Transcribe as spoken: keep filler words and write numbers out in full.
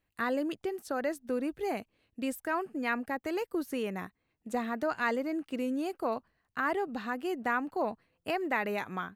ᱟᱞᱮ ᱢᱤᱫᱴᱟᱝ ᱥᱚᱨᱮᱥ ᱫᱩᱨᱤᱵᱽ ᱨᱮ ᱰᱤᱥᱠᱟᱣᱩᱱᱴ ᱧᱟᱢ ᱠᱟᱛᱮᱞᱮ ᱠᱩᱥᱤᱭᱮᱱᱟ ᱡᱟᱦᱟᱸ ᱫᱚ ᱟᱞᱮᱨᱮᱱ ᱠᱤᱨᱤᱧᱤᱭᱟᱹ ᱠᱚ ᱟᱨᱦᱚᱸ ᱵᱷᱟᱜᱮ ᱫᱟᱢ ᱠᱚ ᱮᱢ ᱫᱟᱲᱮᱭᱟᱜ ᱢᱟ ᱾